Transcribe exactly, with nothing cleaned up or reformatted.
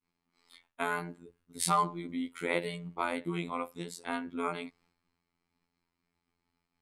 And the sound we'll be creating by doing all of this and learning